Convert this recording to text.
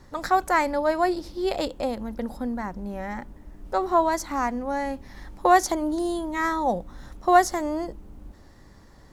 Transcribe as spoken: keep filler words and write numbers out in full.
ต้องเข้าใจนะเว้ยว่าที่ไอเอกมันเป็นคนแบบเนี้ยก็เพราะว่าฉันเว้ยเพราะว่าฉันงี่เง่าเพราะว่าฉัน